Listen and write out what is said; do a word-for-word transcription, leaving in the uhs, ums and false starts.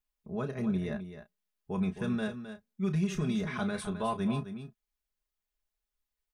والعلمية، ومن ثم يدهشني حماس البعض منك